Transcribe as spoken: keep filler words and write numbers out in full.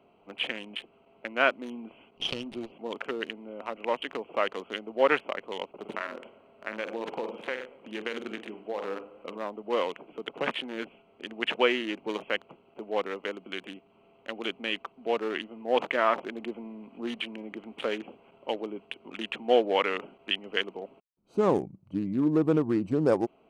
a change, and that means changes will occur in the hydrological cycle, so in the water cycle of the planet, and that will of course affect the availability of water around the world. So the question is in which way it will affect the water availability, and will it make water even more scarce in a given region, in a given place, or will it lead to more water being available? So, do you live in a region that will